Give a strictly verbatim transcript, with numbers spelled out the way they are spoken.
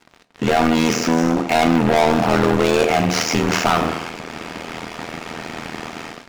Leonie Fu and Wong Holloway and Xiu Fang.